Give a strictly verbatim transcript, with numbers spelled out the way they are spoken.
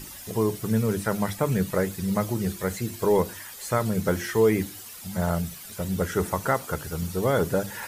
вы упомянули самые масштабные проекты, не могу не спросить про самый большой, самый большой факап, как это называют, да,